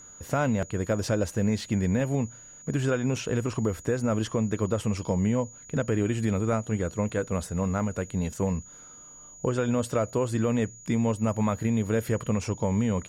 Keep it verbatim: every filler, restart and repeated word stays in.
Θάνια και δεκάδες άλλοι ασθενείς κινδυνεύουν, με τους Ισραηλινούς ελεύθερους σκοπευτές να βρίσκονται κοντά στο νοσοκομείο και να περιορίζουν τη δυνατότητα των γιατρών και των ασθενών να μετακινηθούν. Ο Ισραηλινός στρατός δηλώνει έτοιμος να απομακρύνει βρέφη από το νοσοκομείο